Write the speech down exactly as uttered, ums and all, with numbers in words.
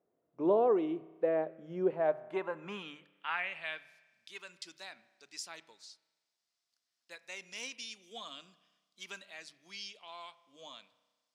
Glory that you have given me, I have given to them, the disciples, that they may be one, even as we are one.